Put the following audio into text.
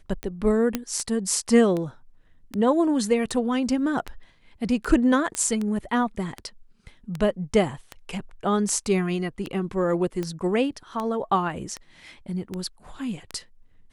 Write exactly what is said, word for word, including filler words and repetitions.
But the bird stood still. No one was there to wind him up, and he could not sing without that. But Death kept on staring at the emperor with his great hollow eyes, and it was quiet.